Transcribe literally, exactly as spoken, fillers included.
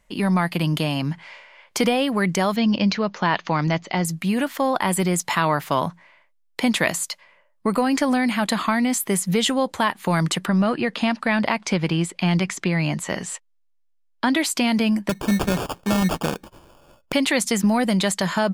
your marketing game. Today, we're delving into a platform that's as beautiful as it is powerful, Pinterest. We're going to learn how to harness this visual platform to promote your campground activities and experiences. Understanding the Pinterest landscape. Pinterest is more than just a hub